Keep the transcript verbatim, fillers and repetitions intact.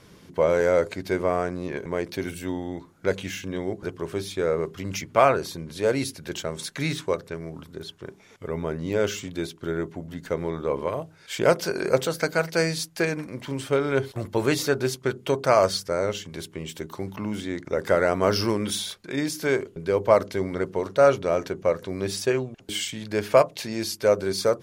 După câteva ani mai târziu la Chișinău, de profesia principală, sunt ziarist, deci am scris foarte mult despre România și despre Republica Moldova. Și această carte este, într-un fel, o poveste despre tot asta și despre niște concluzii la care am ajuns. Este, de o parte, un reportaj, de altă parte, un eseu și, de fapt, este adresat